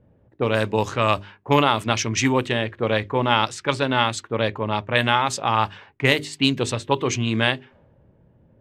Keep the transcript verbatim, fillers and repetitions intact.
ktoré Boh koná v našom živote, ktoré koná skrze nás, ktoré koná pre nás. A keď s týmto sa stotožníme,